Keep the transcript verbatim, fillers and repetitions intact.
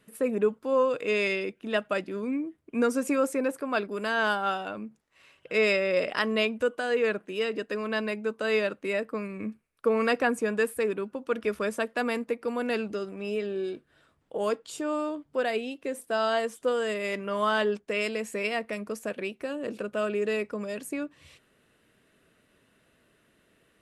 ese grupo, eh, Quilapayún. No sé si vos tienes como alguna eh, anécdota divertida. Yo tengo una anécdota divertida con, con una canción de este grupo porque fue exactamente como en el dos mil ocho por ahí que estaba esto de no al T L C acá en Costa Rica, el Tratado Libre de Comercio.